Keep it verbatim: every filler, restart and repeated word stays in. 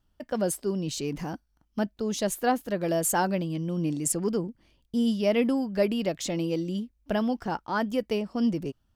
ಮಾದಕವಸ್ತು ನಿಷೇಧ ಮತ್ತು ಶಸ್ತ್ರಾಸ್ತ್ರಗಳ ಸಾಗಣೆಯನ್ನು ನಿಲ್ಲಿಸುವುದು ಈ ಎರಡೂ ಗಡಿ ರಕ್ಷಣೆಯಲ್ಲಿ ಪ್ರಮುಖ ಆದ್ಯತೆ ಹೊಂದಿವೆ.